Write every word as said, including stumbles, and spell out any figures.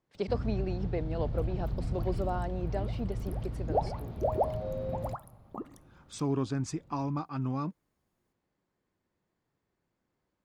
V těchto chvílích by mělo probíhat osvobozování další desítky civilistů. Sourozenci Alma a Noam